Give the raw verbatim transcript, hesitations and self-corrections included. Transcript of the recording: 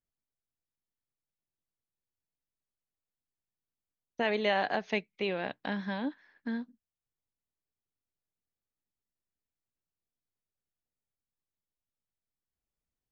Estabilidad afectiva. Ajá. Ajá.